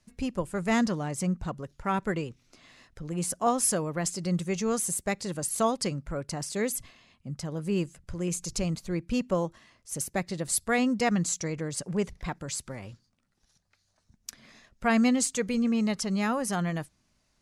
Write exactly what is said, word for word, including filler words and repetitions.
people for vandalizing public property. Police also arrested individuals suspected of assaulting protesters. In Tel Aviv, police detained three people suspected of spraying demonstrators with pepper spray. Prime Minister Benjamin Netanyahu is on an